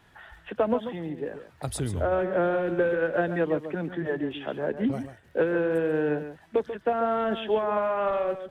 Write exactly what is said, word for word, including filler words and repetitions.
سي ان اوتر يونيفير ابسولومون. الامير تكلمت عليه شحال هذه دونك سي ان شوا